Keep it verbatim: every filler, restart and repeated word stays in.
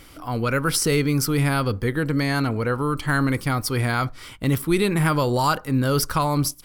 on whatever savings we have, a bigger demand on whatever retirement accounts we have. And if we didn't have a lot in those columns